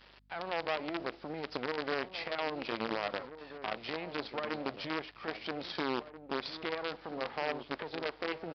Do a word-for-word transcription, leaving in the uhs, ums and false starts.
I don't know about you, but for me it's a very, very challenging letter. Uh, James is writing to Jewish Christians who were scattered from their homes because of their faith in